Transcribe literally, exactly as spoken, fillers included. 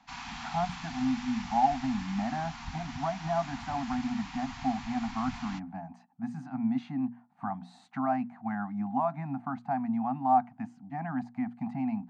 constantly evolving meta, and right now they're celebrating the Deadpool anniversary event. This is a mission from Strike where you log in the first time and you unlock this generous gift containing